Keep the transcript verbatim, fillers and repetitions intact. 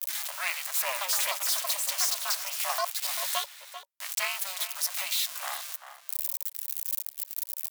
really the same strict statistics as we could. David was a patient man.